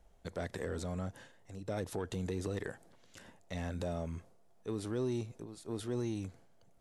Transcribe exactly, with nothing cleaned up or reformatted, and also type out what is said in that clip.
went back to Arizona, and he died fourteen days later. And um, it was really, it was, it was really